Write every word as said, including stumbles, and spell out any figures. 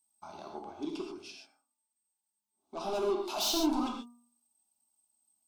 아, 야곱아 이렇게 부르셔요. 하나님이 다시는 부르